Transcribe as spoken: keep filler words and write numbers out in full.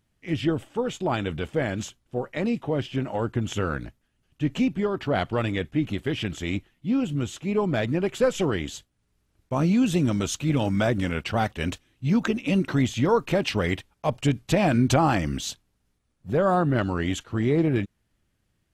is your first line of defense for any question or concern. To keep your trap running at peak efficiency, use mosquito magnet accessories. By using a mosquito magnet attractant, you can increase your catch rate up to ten times. There are memories created in